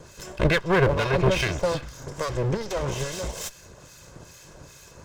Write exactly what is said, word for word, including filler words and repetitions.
and get rid of the little shoots.